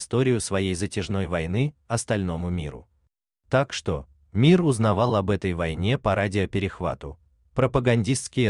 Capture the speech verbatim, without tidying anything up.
историю своей затяжной войны остальному миру. Так что мир узнавал об этой войне по радиоперехвату. Пропагандистские